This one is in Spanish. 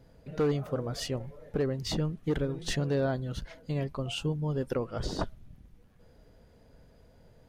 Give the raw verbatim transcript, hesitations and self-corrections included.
de información, prevención y reducción de daños en el consumo de drogas.